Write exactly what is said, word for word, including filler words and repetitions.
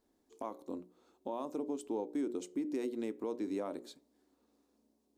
Φάκτον, ο άνθρωπος του οποίου το σπίτι έγινε η πρώτη διάρρηξη.